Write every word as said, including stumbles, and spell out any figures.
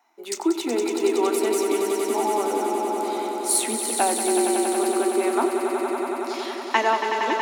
Du coup, tu as eu des grossesses uniquement euh, suite à des protocoles P M A? Alors,